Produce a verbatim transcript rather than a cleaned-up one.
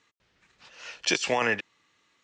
Just wanted